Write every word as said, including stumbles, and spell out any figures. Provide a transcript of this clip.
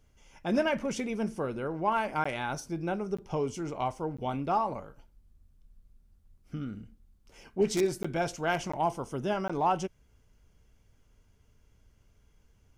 And then I push it even further. Why, I ask, did none of the posers offer one dollar? Hmm. Which is the best rational offer for them and logic?